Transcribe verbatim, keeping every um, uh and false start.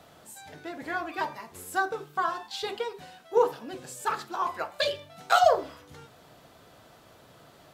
Baby girl, we got that Southern fried chicken. Ooh, that'll make the socks blow off your feet. Ooh!